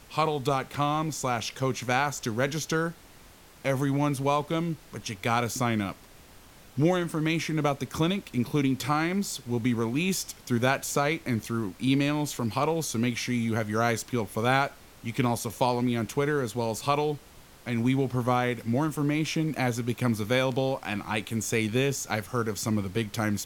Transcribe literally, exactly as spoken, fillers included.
Huddle.com slash Coach Vast to register. Everyone's welcome, but you gotta sign up. More information about the clinic, including times, will be released through that site and through emails from Huddle, so make sure you have your eyes peeled for that. You can also follow me on Twitter as well as Huddle, and we will provide more information as it becomes available. And I can say this, I've heard of some of the big time